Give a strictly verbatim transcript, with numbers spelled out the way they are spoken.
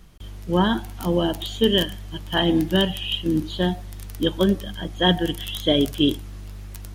Уа, ауааԥсыра аԥааимбар шәынцәа иҟынтә аҵабырг шәзааигеит.